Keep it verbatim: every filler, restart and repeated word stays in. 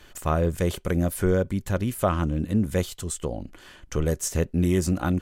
Fall Wegbringer für bi tarifverhandeln in Vechtosdon. Zuletzt het Nesen an